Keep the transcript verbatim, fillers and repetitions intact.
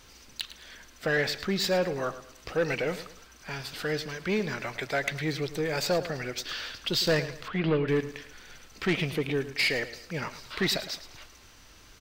Various preset or primitive, as the phrase might be. Now don't get that confused with the S L primitives. I'm just saying preloaded, pre-configured shape, you know, presets.